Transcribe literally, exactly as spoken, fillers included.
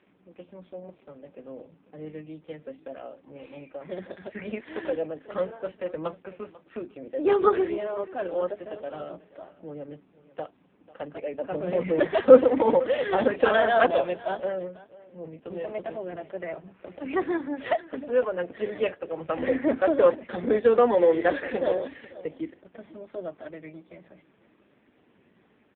私もそう思ってたんだけど、アレルギー検査したら、ね、なんか、杉とかがなんかカウントしてて、マックス数値みたいな。いや、まあ、いや、わかる。終わってたから、もうやめた勘違いだと思う。もう、あの、やめた。うん。もう認め, 認めた方が楽だよ。例えばなんか心理薬とかもさ、もうかかっては花粉症だものみたいなできる。私もそうだった、アレルギー検査。